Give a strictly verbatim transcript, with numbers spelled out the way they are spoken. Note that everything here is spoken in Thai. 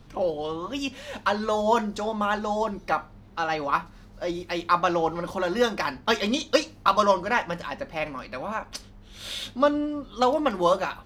โถ่อโลนโจมาโลนกับอะไรวะไอไออับบาโลนมันคนละเรื่องกันเอ้ยอย่างนี้เอ้ยอับบาโลนก็ได้มันจะอาจจะแพงหน่อยแต่ว่ามันเราว่ามันเวิร์กอะ